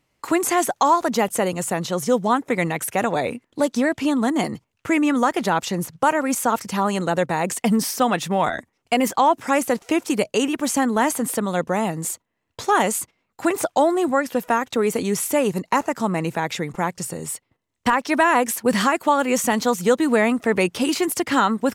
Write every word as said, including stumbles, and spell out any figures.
Quince has all the jet-setting essentials you'll want for your next getaway, like European linen, premium luggage options, buttery soft Italian leather bags, and so much more. And is all priced at fifty to eighty percent less than similar brands. Plus, Quince only works with factories that use safe and ethical manufacturing practices. Pack your bags with high-quality essentials you'll be wearing for vacations to come with